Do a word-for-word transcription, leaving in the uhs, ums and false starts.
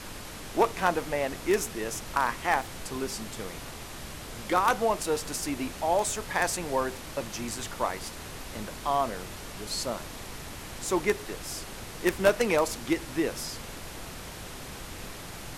What kind of man is this? I have to listen to him. God wants us to see the all-surpassing worth of Jesus Christ and honor the Son. So get this. If nothing else, get this.